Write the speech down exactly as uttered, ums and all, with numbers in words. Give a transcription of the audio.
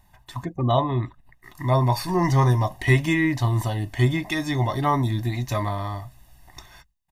좋겠다. 나는 나는 막 수능 전에 막 백 일 전살, 백 일 깨지고 막 이런 일들 있잖아.